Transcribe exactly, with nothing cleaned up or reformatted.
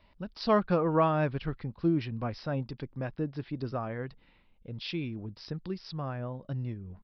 Let Sarka arrive at her conclusion by scientific methods if he desired, and she would simply smile anew.